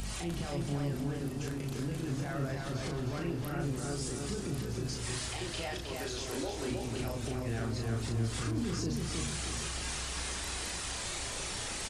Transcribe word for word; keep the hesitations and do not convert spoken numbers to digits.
In California, when the Liquid Paradise was still running around the flipping business and cash business remotely in California and Arizona.